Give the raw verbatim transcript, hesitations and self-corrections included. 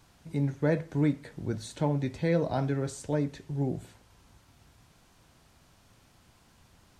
in red brick with stone detail under a slate roof.